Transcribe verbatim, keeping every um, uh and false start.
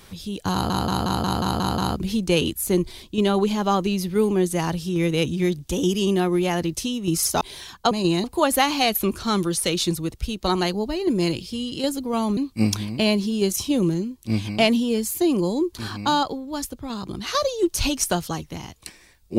he uh he dates, and you know we have all these rumors out here that you're dating a reality T V star. Oh, man, of course I had some conversations with people. I'm like, well, wait a minute, he is a grown man, mm-hmm. and he is human, mm-hmm. and he is single. Mm-hmm. Uh, what's the problem? How do you take stuff like that?